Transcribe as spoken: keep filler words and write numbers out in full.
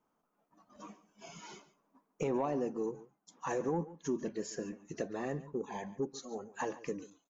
A while ago, I rode through the desert with a man who had books on alchemy.